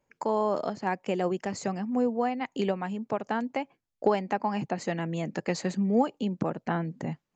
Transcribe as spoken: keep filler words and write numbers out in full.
co- o sea, que la ubicación es muy buena y lo más importante, cuenta con estacionamiento, que eso es muy importante.